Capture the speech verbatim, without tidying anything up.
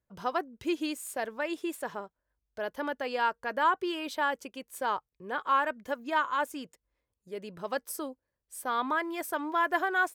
भवद्भिः सर्वैः सह प्रथमतया कदापि एषा चिकित्सा न आरब्धव्या आसीत्, यदि भवत्सु सामान्यसंवादः नास्ति।